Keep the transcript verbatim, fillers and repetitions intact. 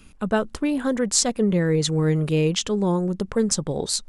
About three hundred secondaries were engaged along with the principals.